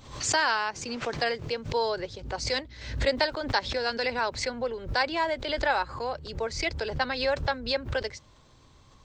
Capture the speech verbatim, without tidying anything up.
sin importar el tiempo de gestación frente al contagio, dándoles la opción voluntaria de teletrabajo y, por cierto, les da mayor también protección